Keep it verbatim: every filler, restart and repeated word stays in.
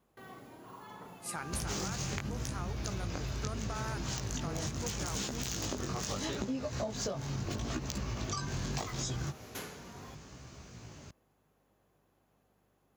ฉันสามารถเห็นพวกเขากำลังบุกปล้นบ้านตอนที่พวกเราพูดถึง이거 없어